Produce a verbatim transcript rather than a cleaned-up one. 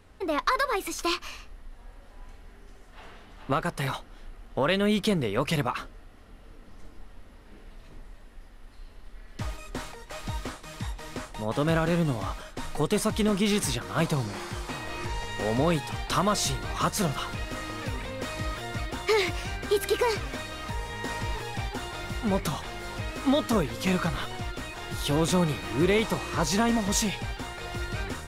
でアドバイスして。分かったよ。俺の意見でよければ。求められるのは小手先の技術じゃないと思う。思いと魂の発露だ。うん、樹くん。もっともっといけるかな。表情に憂いと恥じらいも欲しい。